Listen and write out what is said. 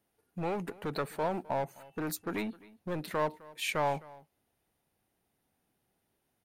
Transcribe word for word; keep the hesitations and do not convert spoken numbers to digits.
Moved to the firm of Pillsbury, Winthrop, Shaw.